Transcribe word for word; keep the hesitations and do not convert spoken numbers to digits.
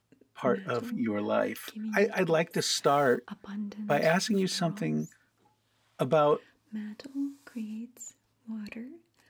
part of Imagine your life, I, I'd like to start by asking you something about... Metal creates water